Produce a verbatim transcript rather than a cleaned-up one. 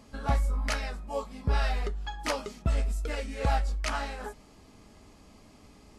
Like some man's boogeyman. Told you niggas, stay out your plans.